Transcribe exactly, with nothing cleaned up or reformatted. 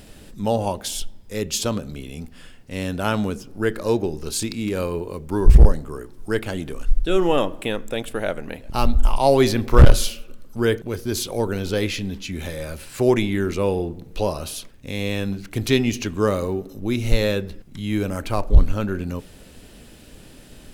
Mohawk's Edge Summit meeting, and I'm with Rick Ogle, the C E O of Brewer Flooring Group. Rick, how you doing? Doing well, Kemp. Thanks for having me. I'm always impressed, Rick, with this organization that you have, forty years old plus, and continues to grow. We had you in our top one hundred in